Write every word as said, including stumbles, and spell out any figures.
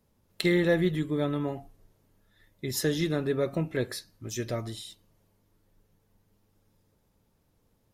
Quel est l'avis du Gouvernement ? Il s'agit d'un débat complexe, monsieur Tardy.